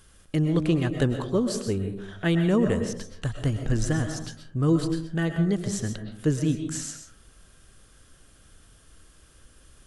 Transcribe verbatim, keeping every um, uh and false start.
In looking at them closely, I noticed that they possessed most magnificent physiques.